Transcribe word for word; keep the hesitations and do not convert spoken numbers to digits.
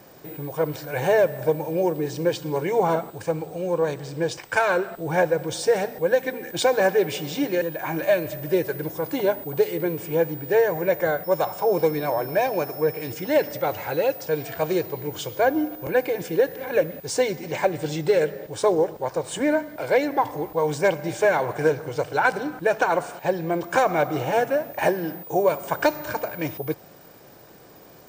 مقاومة الإرهاب ثم أمور ما يلزمناش نوريوها وثم أمور راهي ما يلزمناش تقال وهذا بالسهل، ولكن إن شاء الله هذا باش يجي. لأن الآن في بداية الديمقراطية ودائما في هذه البداية هناك وضع فوضوي نوعا ما وهناك انفلات في بعض الحالات. في قضية مبروك السلطاني هناك انفلات إعلامي. السيد اللي حل في الجدار وصور وأعطى تصويره غير معقول، ووزارة الدفاع وكذلك وزارة العدل لا تعرف هل من قام بهذا هل هو فقط خطأ منه.